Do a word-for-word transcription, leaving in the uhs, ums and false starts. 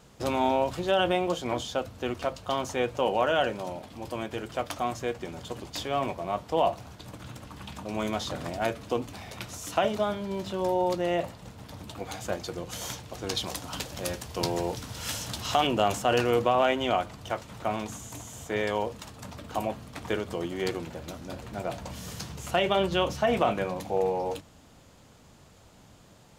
その藤原弁護士のおっしゃってる客観性と我々の求めてる客観性っていうのはちょっと違うのかなとは思いましたね。えっと裁判上でごめんなさい、ちょっと忘れてしまった。えっと判断される場合には客観性を保ってると言えるみたいな、な、なんか裁判上裁判でのこう